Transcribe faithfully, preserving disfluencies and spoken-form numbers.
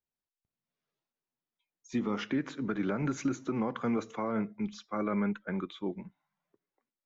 Sie war stets über die Landesliste Nordrhein-Westfalen ins Parlament eingezogen.